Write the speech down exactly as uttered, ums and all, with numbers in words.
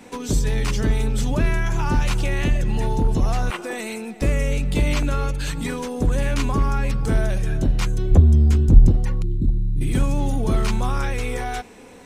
Lucid dreams where I can't move a thing, thinking of you in my bed. You were my